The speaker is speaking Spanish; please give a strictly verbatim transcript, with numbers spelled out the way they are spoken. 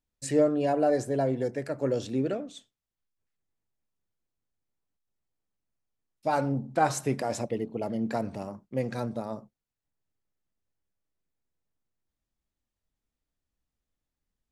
y habla desde la biblioteca con los libros. Fantástica esa película, me encanta, me encanta.